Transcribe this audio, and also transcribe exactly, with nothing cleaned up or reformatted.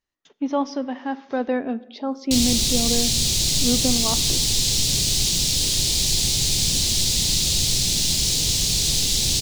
He's also the half-brother of Chelsea midfielder Ruben Loftus.